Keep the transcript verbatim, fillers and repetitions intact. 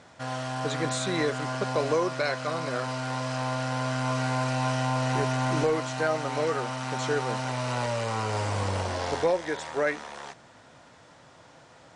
As you can see, if we put the load back on there, it loads down the motor considerably. The bulb gets bright